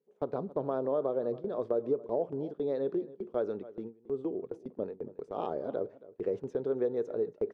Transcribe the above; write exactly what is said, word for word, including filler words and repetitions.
verdammt nochmal erneuerbare Energien aus, weil wir brauchen niedrige Energiepreise und die kriegen nur so. Das sieht man in den U S A. Ja? Da, die Rechenzentren werden jetzt alle in Texas